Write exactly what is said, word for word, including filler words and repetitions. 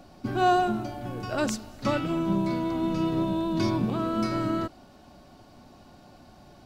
a las palomas.